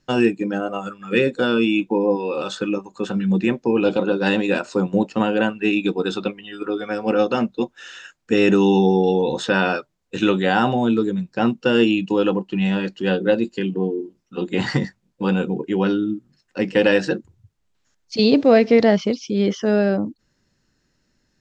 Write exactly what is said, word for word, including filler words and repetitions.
de que me van a dar una beca y puedo hacer las dos cosas al mismo tiempo. La carga académica fue mucho más grande y que por eso también yo creo que me he demorado tanto, pero, o sea, es lo que amo, es lo que me encanta y tuve la oportunidad de estudiar gratis, que es lo, lo que, bueno, igual hay que agradecer. Sí, pues hay que agradecer, sí, eso